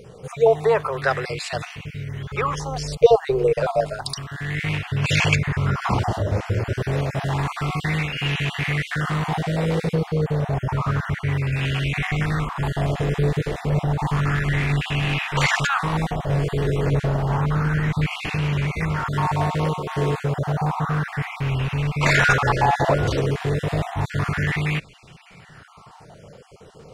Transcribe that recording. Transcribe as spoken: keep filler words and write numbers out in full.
Your vehicle, double oh seven. Use them sparingly, however.